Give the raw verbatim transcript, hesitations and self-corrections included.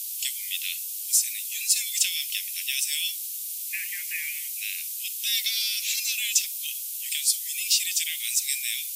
봅니다. 옷에는 윤세호 기자와 함께합니다. 안녕하세요. 네, 안녕하세요. 네, 롯데가 하나를 잡고 육 연속 위닝 시리즈를 완성했네요.